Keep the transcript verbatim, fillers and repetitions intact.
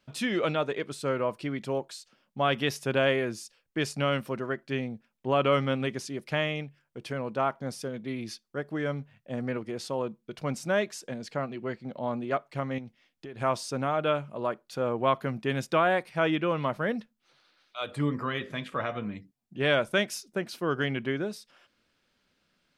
to another episode of Kiwi Talks. My guest today is best known for directing Blood Omen, Legacy of Kain, Eternal Darkness, Sanity's Requiem, and Metal Gear Solid, The Twin Snakes, and is currently working on the upcoming Dead House Sonata. I'd like to welcome Dennis Dyack. How you doing, my friend? Uh, doing great. Thanks for having me. Yeah, thanks. Thanks for agreeing to do this.